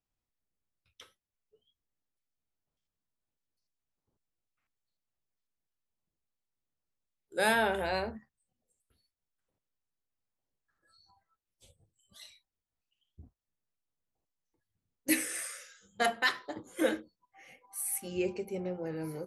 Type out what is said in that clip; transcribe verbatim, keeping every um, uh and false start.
Ajá. Sí, es que tiene buena